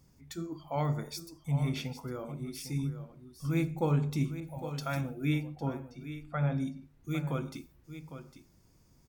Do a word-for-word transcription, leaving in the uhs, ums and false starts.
To harvest in Haitian Creole, you see récolter. One more time, récolter. Finally, récolter.